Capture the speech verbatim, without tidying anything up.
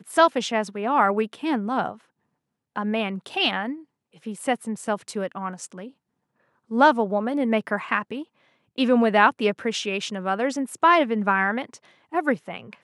selfish as we are, we can love. A man can, if he sets himself to it honestly, love a woman and make her happy, even without the appreciation of others, in spite of environment, everything.